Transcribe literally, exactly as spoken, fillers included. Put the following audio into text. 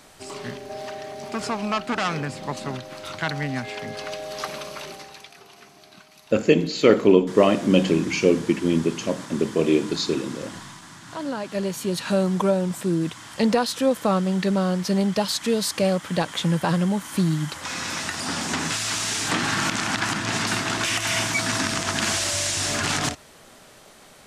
To są naturalny sposób karmienia świń. A thin circle of bright metal showed between the top and the body of the cylinder. Unlike Alicia's homegrown food, industrial farming demands an industrial-scale production of animal feed.